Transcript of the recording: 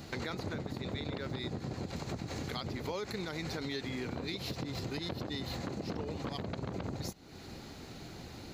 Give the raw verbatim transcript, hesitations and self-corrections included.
Ein ganz klein bisschen weniger weht. Gerade die Wolken da hinter mir, die richtig, richtig Sturm machen.